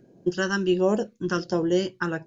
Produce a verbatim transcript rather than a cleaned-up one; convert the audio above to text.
Entrada en vigor del tauler electrònic.